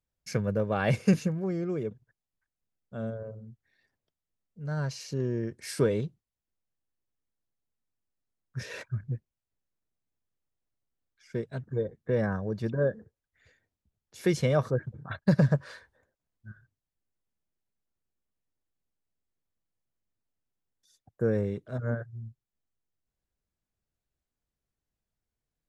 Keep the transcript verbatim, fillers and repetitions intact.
什么的吧？沐浴露也，嗯、那是水，水啊，对对啊，我觉得睡前要喝什么？对，嗯、